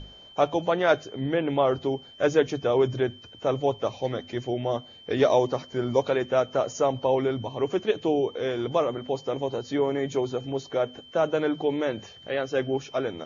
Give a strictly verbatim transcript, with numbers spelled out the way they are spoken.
akkumpanjat minn martu eżerċitaw id-dritt tal-vot tagħhom hekk kif huma jaqgħu taħt il-lokalità ta' San Pawl il-Baħru. Fi triqtu l-barra mill-post tal-votazzjoni Joseph Muscat ta' dan il-kumment ejja nsegwux għalinna.